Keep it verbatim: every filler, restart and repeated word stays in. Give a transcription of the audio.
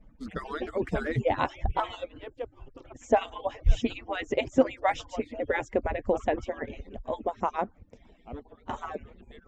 Going, okay. Yeah. Um, so she was instantly rushed to Nebraska Medical Center in Omaha. Um,